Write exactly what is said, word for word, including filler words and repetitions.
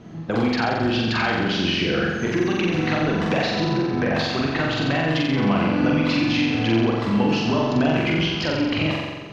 Then we Tigers and Tigresses share. If you're looking to become the best of the best when it comes to managing your money, let me teach you to do what most wealth managers tell you can't.